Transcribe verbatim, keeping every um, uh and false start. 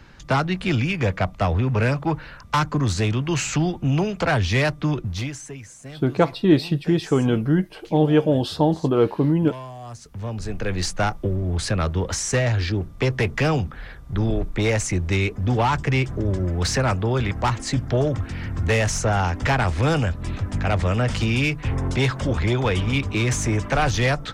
estado e que liga a capital Rio Branco à Cruzeiro do Sul num trajeto de seiscentos. Ce quartier est situé sur une butte environ au centre de la commune. Nós vamos entrevistar o senador Sérgio Petecão, do P S D do Acre. O senador, ele participou dessa caravana, caravana que percorreu aí esse trajeto